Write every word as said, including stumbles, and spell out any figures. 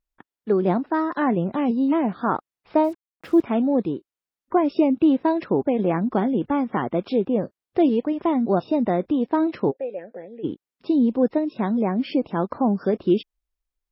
鲁良发二零二一二号三出台目的，灌县地方储备粮管理办法的制定，对于规范我县的地方储备粮管理，进一步增强粮食调控和提